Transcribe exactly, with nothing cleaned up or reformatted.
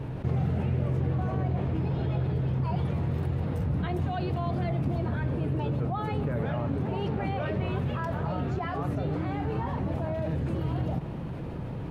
I'm sure you've all heard of him and his many wives. He created this as a jousting area.